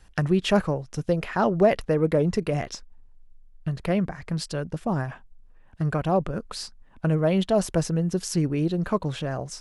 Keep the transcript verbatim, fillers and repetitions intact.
and we chuckled to think how wet they were going to get, and came back and stirred the fire, and got our books, and arranged our specimens of seaweed and cockle shells,